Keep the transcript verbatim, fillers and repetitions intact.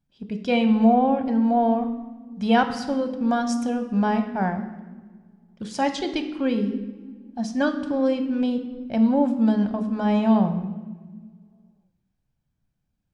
He became more and more the absolute master of my heart, to such a degree as not to leave me a movement of my own.